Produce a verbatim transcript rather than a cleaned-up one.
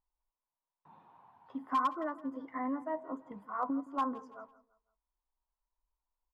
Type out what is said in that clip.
Die Farben lassen sich einerseits aus den Farben des Landes ab.